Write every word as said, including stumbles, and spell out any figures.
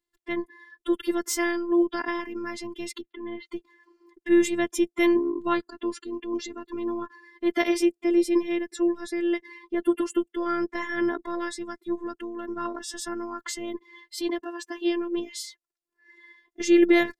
tutkivat sään luuta äärimmäisen keskittyneesti. Pyysivät sitten, vaikka tuskin tunsivat minua, että esittelisin heidät sulhaselle, ja tutustuttuaan tähän palasivat juhlatuulen vallassa sanoakseen, siinäpä vasta hieno mies. Gilbert